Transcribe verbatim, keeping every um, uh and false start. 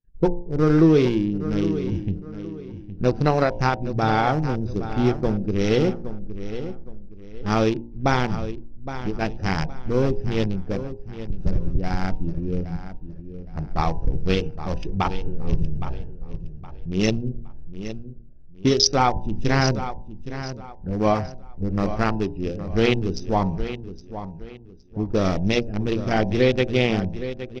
ពុករលួយនៃនៅក្នុងរដ្ឋាភិបាលនិងសភាកុងក្រេសហើយបានជាដាច់ខាតដូចគ្នានឹងកិច្ចសន្យាពីរឿងអន្តោប្រវេសន៍អស់ច្បាប់មានមានជាស្លោកជាច្រើនរបស់Donald Trumpដូចជា Rain the Swamp ឬក៏ Make America Great Again